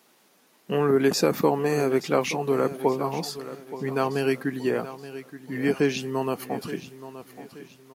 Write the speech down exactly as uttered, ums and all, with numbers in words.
On le laissa former avec l'argent de la province une armée régulière, huit régiments d'infanterie.